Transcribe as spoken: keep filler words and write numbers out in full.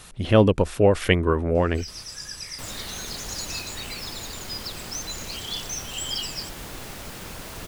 He held up a forefinger of warning.